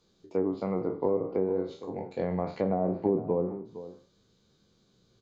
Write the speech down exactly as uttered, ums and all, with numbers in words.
¿Te gustan los deportes? Como que más que nada el fútbol.